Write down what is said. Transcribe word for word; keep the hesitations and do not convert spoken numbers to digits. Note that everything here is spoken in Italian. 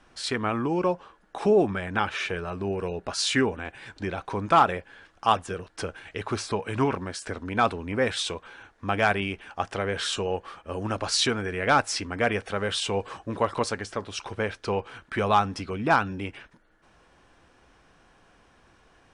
assieme a loro come nasce la loro passione di raccontare Azeroth e questo enorme sterminato universo, magari attraverso uh, una passione dei ragazzi, magari attraverso un qualcosa che è stato scoperto più avanti con gli anni.